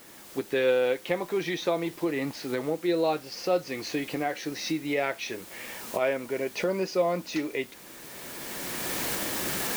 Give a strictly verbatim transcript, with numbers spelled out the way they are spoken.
with the chemicals you saw me put in, so there won't be a lot of sudsing, so you can actually see the action. I am going to turn this on to a